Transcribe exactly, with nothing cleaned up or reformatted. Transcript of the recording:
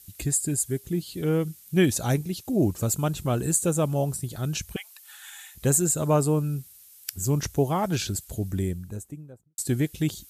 Die Kiste ist wirklich, äh, nö, ist eigentlich gut. Was manchmal ist, dass er morgens nicht anspringt. Das ist aber so ein, so ein sporadisches Problem. Das Ding, das musst du wirklich